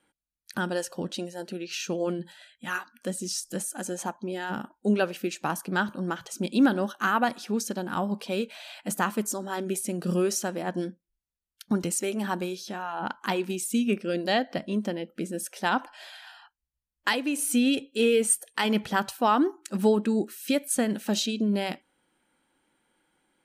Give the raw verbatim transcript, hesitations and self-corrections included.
Aber das Coaching ist natürlich schon, ja, das ist das, also es hat mir unglaublich viel Spaß gemacht und macht es mir immer noch. Aber ich wusste dann auch, okay, es darf jetzt nochmal ein bisschen größer werden. Und deswegen habe ich äh, I V C gegründet, der Internet Business Club. I V C ist eine Plattform, wo du vierzehn verschiedene